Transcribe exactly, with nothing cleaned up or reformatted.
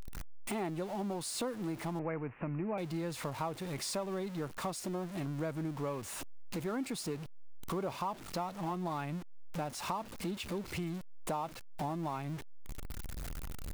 And you'll almost certainly come away with some new ideas for how to accelerate your customer and revenue growth. If you're interested, go to hop dot online. That's hop, H O P dot online.